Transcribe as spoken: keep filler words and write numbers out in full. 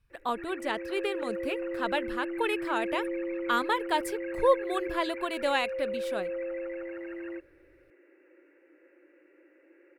অটোর যাত্রীদের মধ্যে খাবার ভাগ করে খাওয়াটা আমার কাছে খুব মন ভালো করে দেওয়া একটা বিষয়।